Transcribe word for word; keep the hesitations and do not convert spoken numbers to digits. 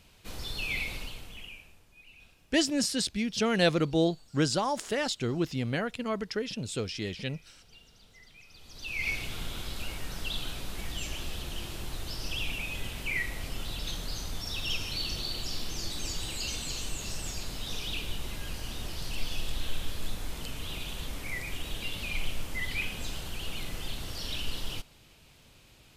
Business disputes are inevitable. Resolve faster with the American Arbitration Association.